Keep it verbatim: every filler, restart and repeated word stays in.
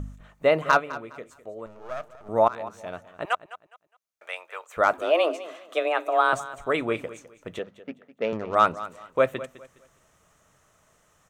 then having wickets falling left, right, and centre, and not, not being built throughout the innings, giving up the last three wickets for just sixteen runs, where for